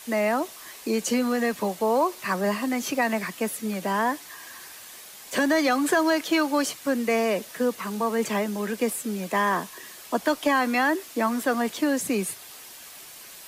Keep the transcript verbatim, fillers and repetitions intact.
네요. 이 질문을 보고 답을 하는 시간을 갖겠습니다. 저는 영성을 키우고 싶은데 그 방법을 잘 모르겠습니다. 어떻게 하면 영성을 키울 수 있,